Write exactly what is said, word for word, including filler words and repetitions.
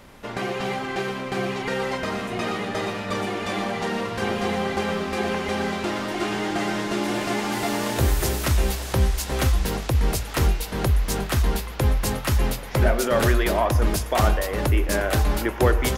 That was our really awesome spa day at the uh, Newport Beach